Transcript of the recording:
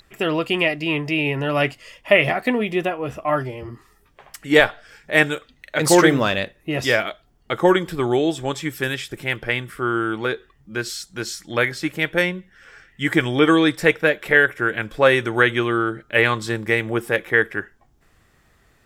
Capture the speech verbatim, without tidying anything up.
They're looking at D and D and they're like, hey, how can we do that with our game? Yeah. And, and streamline it. Yes. Yeah. According to the rules, once you finish the campaign for li- this this legacy campaign, you can literally take that character and play the regular Aeon's End game with that character.